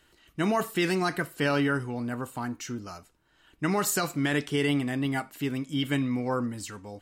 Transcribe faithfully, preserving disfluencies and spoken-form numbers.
No more feeling like a failure who will never find true love. No more self-medicating and ending up feeling even more miserable.